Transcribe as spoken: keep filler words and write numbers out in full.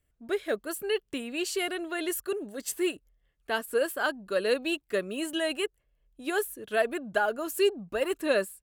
بہٕ ہیوٚکس نہٕ T V شیرن وٲلس کن وٕچھتھٕے۔ تس ٲس اکھ گلابی قمیض لٲگتھ یۄس ربہ داغو سۭتۍ بٔرتھ ٲس۔